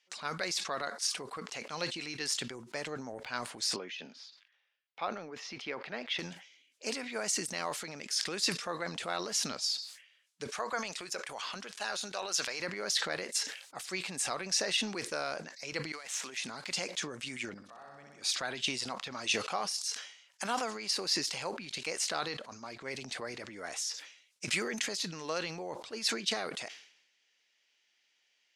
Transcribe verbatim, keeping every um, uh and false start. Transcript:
cloud-based products to equip technology leaders to build better and more powerful solutions. Partnering with C T O Connection, A W S is now offering an exclusive program to our listeners. The program includes up to one hundred thousand dollars of A W S credits, a free consulting session with an A W S solution architect to review your environment, your strategies, and optimize your costs, and other resources to help you to get started on migrating to A W S. If you're interested in learning more, please reach out to